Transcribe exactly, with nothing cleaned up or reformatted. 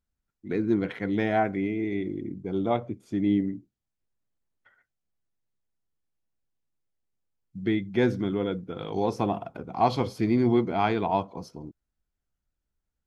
لازم اخليها يعني ايه دلوعة السنين. بالجزمة الولد ده، هو اصلا عشر سنين وبيبقى عيل عاق اصلا.